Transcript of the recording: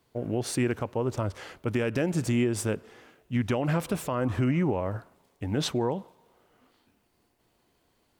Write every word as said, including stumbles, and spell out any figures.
We'll see it a couple other times. But the identity is that you don't have to find who you are in this world.